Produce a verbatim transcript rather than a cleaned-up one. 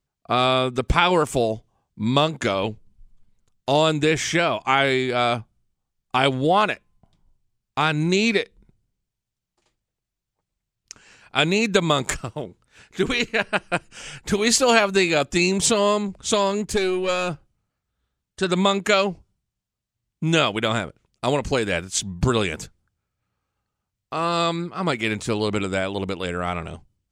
uh, the powerful Munko on this show. I uh, I want it. I need it. I need the Munko. Do we uh, do we still have the uh, theme song song to uh, to the Munko? No, we don't have it. I want to play that. It's brilliant. Um, I might get into a little bit of that a little bit later. I don't know.